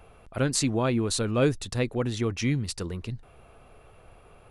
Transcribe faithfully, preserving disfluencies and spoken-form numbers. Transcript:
I don't see why you are so loath to take what is your due, Mister Lincoln.